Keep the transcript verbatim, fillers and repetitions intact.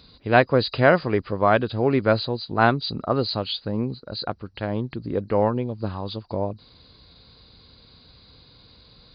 He likewise carefully provided holy vessels, lamps, and other such things as appertain to the adorning of the house of God.